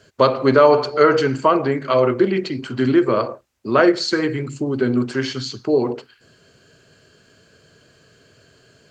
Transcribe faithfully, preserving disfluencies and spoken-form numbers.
But without urgent funding, our ability to deliver life-saving food and nutrition support